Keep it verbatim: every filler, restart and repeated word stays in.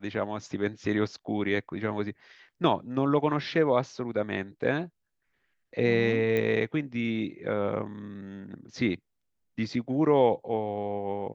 diciamo, a sti pensieri oscuri, ecco, diciamo così. No, non lo conoscevo assolutamente. Mm. E quindi ehm, sì, di sicuro ho,